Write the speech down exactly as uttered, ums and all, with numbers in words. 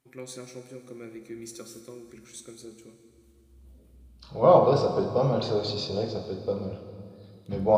Donc lancer un champion comme avec euh, Mister Satan ou quelque chose comme ça, tu vois. Ouais, en vrai, ça peut être pas mal ça aussi, c'est vrai que ça peut être pas mal. Mais bon,